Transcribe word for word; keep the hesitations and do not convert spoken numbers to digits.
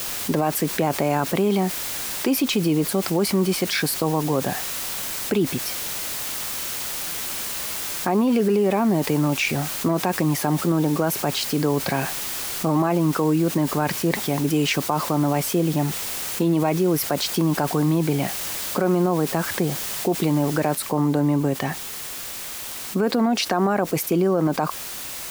двадцать пятое апреля тысяча девятьсот восемьдесят шестого года. Припять. Они легли рано этой ночью, но так и не сомкнули глаз почти до утра. В маленькой уютной квартирке, где еще пахло новосельем и не водилось почти никакой мебели, кроме новой тахты, купленной в городском доме быта. В эту ночь Тамара постелила на тахту